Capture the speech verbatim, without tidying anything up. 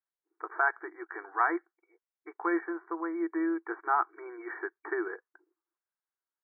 The fact that you can write equations the way you do does not mean you should do it.